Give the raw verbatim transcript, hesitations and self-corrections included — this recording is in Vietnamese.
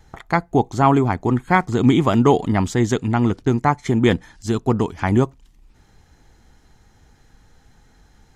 các cuộc giao lưu hải quân khác giữa Mỹ và Ấn Độ nhằm xây dựng năng lực tương tác trên biển giữa quân đội hai nước.